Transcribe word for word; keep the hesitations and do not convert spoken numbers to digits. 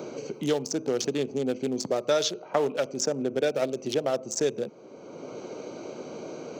يوم ستة وعشرين اثنين ألفين وسبعة عشر حول اعتصام البلاد التي جمعت السادة